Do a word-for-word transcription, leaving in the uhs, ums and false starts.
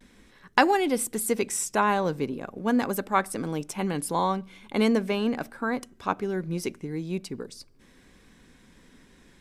I wanted a specific style of video, one that was approximately ten minutes long and in the vein of current popular music theory YouTubers.